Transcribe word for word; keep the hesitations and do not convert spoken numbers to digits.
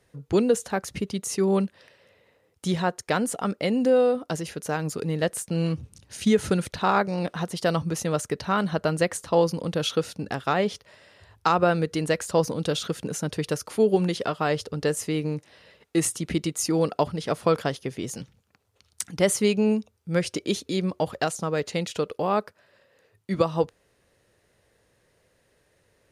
Bundestagspetition, die hat ganz am Ende, also ich würde sagen so in den letzten vier, fünf Tagen hat sich da noch ein bisschen was getan, hat dann sechstausend Unterschriften erreicht. Aber mit den sechstausend Unterschriften ist natürlich das Quorum nicht erreicht und deswegen ist die Petition auch nicht erfolgreich gewesen. Deswegen möchte ich eben auch erstmal bei change Punkt org überhaupt